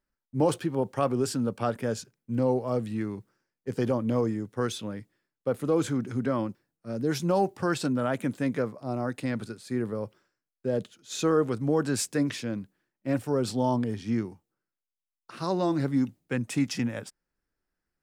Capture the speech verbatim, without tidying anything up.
most people probably listen to the podcast know of you if they don't know you personally. But for those who who don't, uh, there's no person that I can think of on our campus at Cedarville that served with more distinction and for as long as you. How long have you been teaching at?